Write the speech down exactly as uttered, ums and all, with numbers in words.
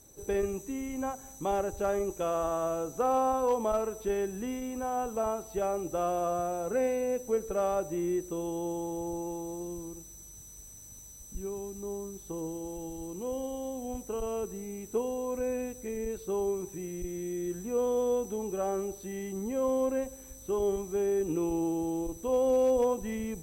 Pentina, marcia in casa, o Marcellina, lasci andare quel traditor. Io non sono un traditore, che son figlio d'un gran signore, son venuto di